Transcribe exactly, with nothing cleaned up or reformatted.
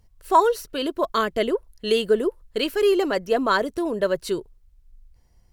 Fowls పిలుపు ఆటలు, లీగులు, రిఫరీల మధ్య మారుతూ ఉండవచ్చు.